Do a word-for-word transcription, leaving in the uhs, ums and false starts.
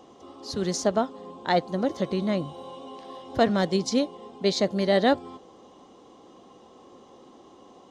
सूरह सबा आयत number thirty nine. फरमा दीजिए, बेशक मेरा रब